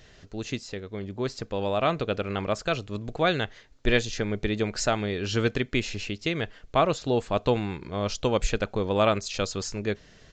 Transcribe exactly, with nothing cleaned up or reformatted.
получить себе какого-нибудь гостя по Valorant, который нам расскажет. Вот буквально, прежде чем мы перейдем к самой животрепещущей теме, пару слов о том, что вообще такое Valorant сейчас в СНГ.